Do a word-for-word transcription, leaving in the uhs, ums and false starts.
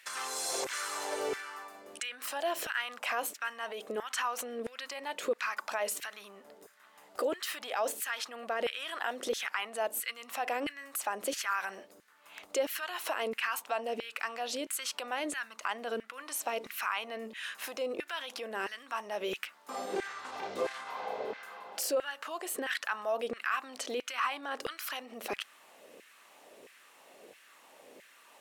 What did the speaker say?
Dem Förderverein Karstwanderweg Nordhausen wurde der Naturparkpreis verliehen. Grund für die Auszeichnung war der ehrenamtliche Einsatz in den vergangenen zwanzig Jahren. Der Förderverein Karstwanderweg engagiert sich gemeinsam mit anderen bundesweiten Vereinen für den überregionalen Wanderweg. Zur Walpurgisnacht am morgigen Abend lädt der Heimat- und Fremdenverkehr